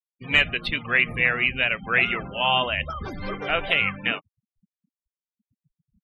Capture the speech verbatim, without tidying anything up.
met the two great fairies that abrade your wallet. Okay, no.